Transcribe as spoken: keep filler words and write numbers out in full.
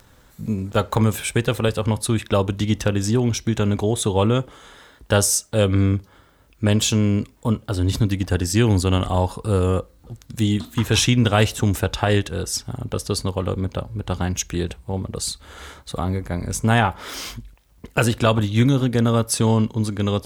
da kommen wir später vielleicht auch noch zu, ich glaube, Digitalisierung spielt da eine große Rolle, dass ähm, Menschen, und also nicht nur Digitalisierung, sondern auch äh, wie, wie verschieden Reichtum verteilt ist, ja, dass das eine Rolle mit da, mit da reinspielt, warum man das so angegangen ist. Naja, also ich glaube, die jüngere Generation, unsere Generation,